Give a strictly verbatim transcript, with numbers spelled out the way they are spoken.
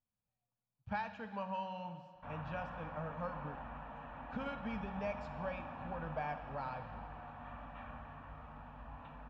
Patrick Mahomes and Justin Herbert could be the next great quarterback rival.